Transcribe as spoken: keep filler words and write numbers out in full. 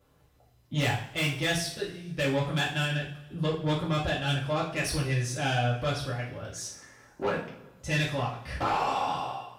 Yeah, and guess they woke him at nine. Woke him up at nine o'clock. Guess when his uh, bus ride was? When? Ten o'clock. Oh.